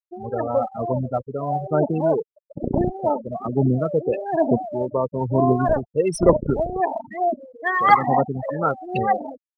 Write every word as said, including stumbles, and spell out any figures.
無駄は顎に爆弾を抱えている。さあ、この顎めがけて、トップオーバートンホールドにフェイスロック。これがかかってます。今、